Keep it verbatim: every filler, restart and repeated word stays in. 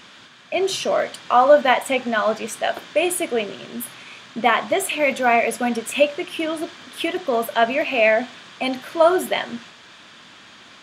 In short, all of that technology stuff basically means that this hairdryer is going to take the cuticles of your hair and close them.